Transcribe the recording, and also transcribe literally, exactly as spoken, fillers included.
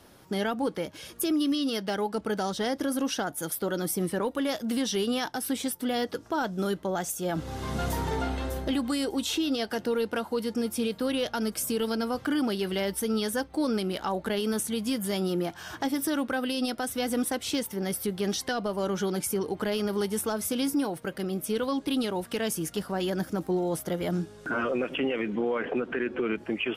работы. Тем не менее, дорога продолжает разрушаться. В сторону Симферополя движение осуществляют по одной полосе. Любые учения, которые проходят на территории аннексированного Крыма, являются незаконными, а Украина следит за ними. Офицер управления по связям с общественностью Генштаба Вооруженных сил Украины Владислав Селезнев прокомментировал тренировки российских военных на полуострове. Навчання відбуваються на території тимчасово